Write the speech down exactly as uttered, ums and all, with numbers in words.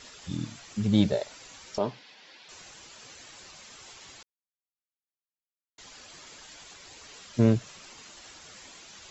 جديدة صح؟ مم.